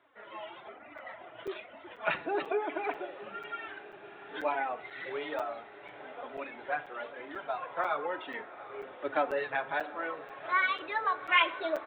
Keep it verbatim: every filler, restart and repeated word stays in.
Wow, we uh, avoided disaster right there. You were about to cry, weren't you? Because they didn't have hash browns? I do love fries too.